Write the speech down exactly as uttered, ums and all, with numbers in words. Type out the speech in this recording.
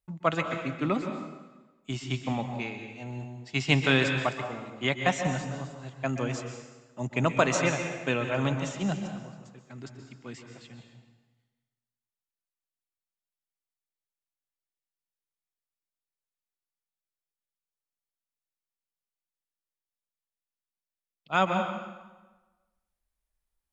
un par de capítulos y sí, como que en- sí siento esa parte como de que ya casi nos estamos acercando a eso, aunque no pareciera, pero realmente sí nos estamos acercando a este tipo de situaciones. Ah, va.